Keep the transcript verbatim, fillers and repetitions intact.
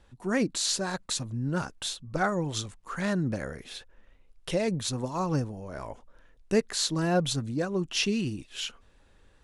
great sacks of nuts, barrels of cranberries, kegs of olive oil, thick slabs of yellow cheese.